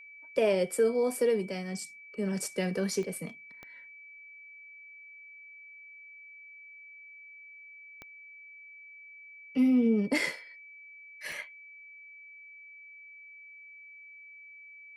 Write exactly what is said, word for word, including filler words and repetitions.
って通報するみたいなちっていうのはちょっとやめてほしいですね。うん。